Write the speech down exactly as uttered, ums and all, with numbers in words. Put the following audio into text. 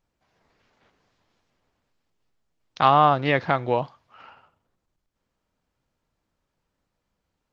啊，你也看过